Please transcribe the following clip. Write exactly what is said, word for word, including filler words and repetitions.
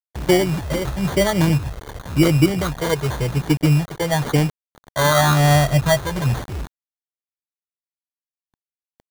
é sinceramente. E é bem bacana, pessoal, porque tem muita informação a entrar sobre isso.